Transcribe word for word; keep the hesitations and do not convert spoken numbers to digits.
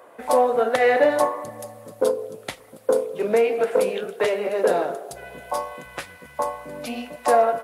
For the letter, you made me feel better. Deep down.